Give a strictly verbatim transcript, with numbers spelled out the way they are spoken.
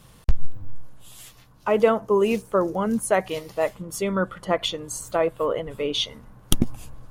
I don't believe for one second that consumer protections stifle innovation.